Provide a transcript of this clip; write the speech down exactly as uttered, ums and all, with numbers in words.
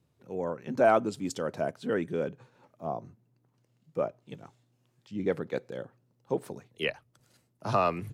or in Dialga's V-Star attack is very good. Um, but, you know, do you ever get there? Hopefully. Yeah. Um,